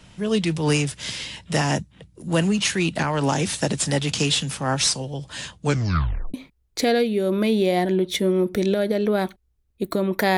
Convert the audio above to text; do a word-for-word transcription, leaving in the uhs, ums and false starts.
really do believe that when we treat our life, that it's an education for our soul. Chelo yo me yer luchung piloja luak ikom ka